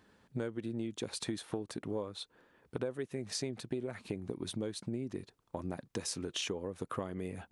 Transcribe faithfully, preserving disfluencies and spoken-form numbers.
Nobody knew just whose fault it was, but everything seemed to be lacking that was most needed on that desolate shore of the Crimea.